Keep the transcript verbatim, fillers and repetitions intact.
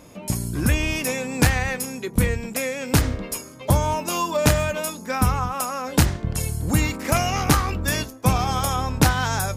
leaning and depending on the word of God. We come this far by